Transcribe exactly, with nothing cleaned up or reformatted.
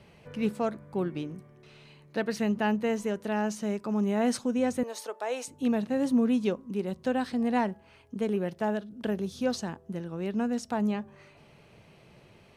Clifford Colvin. Representantes de otras eh, comunidades judías de nuestro país y Mercedes Murillo, directora general de Libertad Religiosa del Gobierno de España,